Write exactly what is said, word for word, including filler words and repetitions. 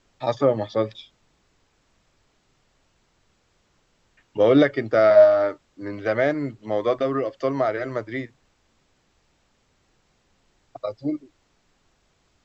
حصل ولا ما حصلش؟ بقول لك انت، من زمان موضوع دوري الابطال مع ريال مدريد على طول.